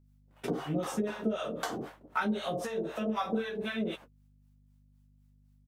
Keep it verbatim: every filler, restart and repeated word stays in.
नसेल तर आणि असेल तर मात्र या ठिकाणी